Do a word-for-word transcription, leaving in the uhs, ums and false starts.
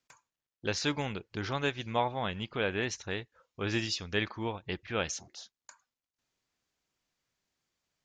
La seconde, de Jean-David Morvan et Nicolas Delestrée, aux éditions Delcourt, est plus récente.